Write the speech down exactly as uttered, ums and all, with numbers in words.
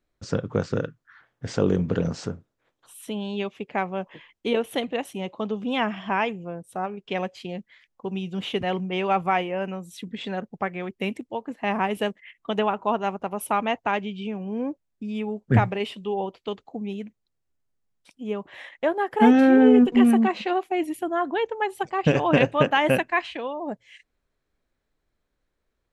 essa, com essa, essa lembrança. Sim, eu ficava. Eu sempre assim, é quando vinha a raiva, sabe? Que ela tinha comido um chinelo meu, Havaianas, tipo chinelo que eu paguei oitenta e poucos reais. ela- Quando eu acordava, tava só a metade de um e o cabresto do outro todo comido. E eu, eu não acredito que essa cachorra fez isso, eu não aguento mais essa cachorra, eu vou dar essa cachorra.